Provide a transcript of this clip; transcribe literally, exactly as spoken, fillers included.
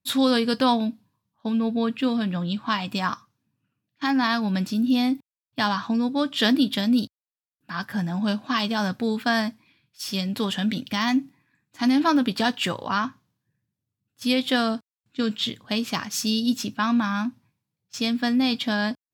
戳了一个洞，红萝卜就很容易坏掉。看来我们今天要把红萝卜整理整理，把可能会坏掉的部分先做成饼干，才能放得比较久啊。接着就指挥小溪一起帮忙，先分类成